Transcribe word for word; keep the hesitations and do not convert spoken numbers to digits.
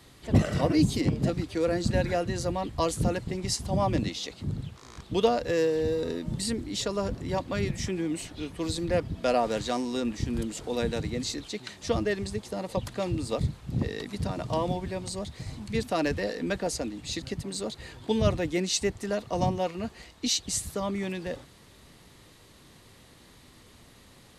Tabii, tabii ki, tabii ki öğrenciler geldiği zaman arz talep dengesi tamamen değişecek. Bu da e, bizim inşallah yapmayı düşündüğümüz, e, turizmle beraber canlılığını düşündüğümüz olayları genişletecek. Şu anda elimizde iki tane fabrikamız var. E, bir tane A Mobilyamız var. Bir tane de Megasan diye bir şirketimiz var. Bunlar da genişlettiler alanlarını iş istihdamı yönünde